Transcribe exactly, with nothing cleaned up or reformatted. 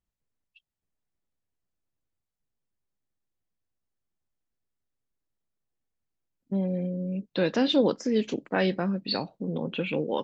嗯，对，但是我自己煮饭一般会比较糊弄，就是我